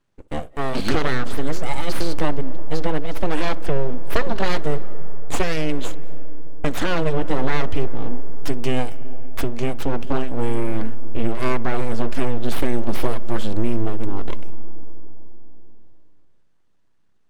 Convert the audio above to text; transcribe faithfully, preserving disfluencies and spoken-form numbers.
uh, cut off. And this actually is going to, it's going to, it's going to have to, something's going to have to change entirely within a lot of people to get, to get to a point where, you know, everybody is okay with just saying what's up versus me mugging all day.